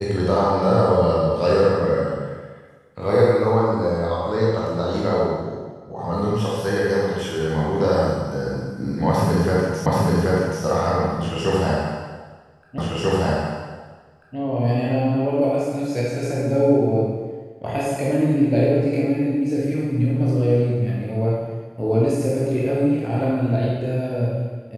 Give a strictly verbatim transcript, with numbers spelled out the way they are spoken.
بتاعهم ده غير غير اللي هو العقلية بتاعت اللعيبة و... وعمل لهم شخصية كده ما كانتش موجودة المواسم اللي فاتت المواسم اللي فاتت الصراحة ما كنتش بشوفها يعني مش بشوفها يعني اه يعني انا انا برضه حاسس نفس احساسك ده و... وحاسس كمان ان اللعيبه دي كمان الميزه فيهم ان هم صغيرين، يعني هو هو لسه بدري قوي على ما اللعيب ده